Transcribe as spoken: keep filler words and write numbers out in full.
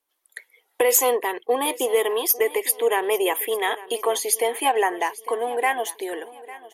Presentan una epidermis de textura media fina y consistencia blanda, con un gran ostiolo.